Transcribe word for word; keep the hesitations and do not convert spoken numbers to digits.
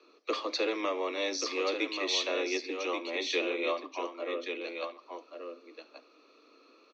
به خاطر موانع زیادی که شرایط جامعه جلوی آنها قرار می‌دهد.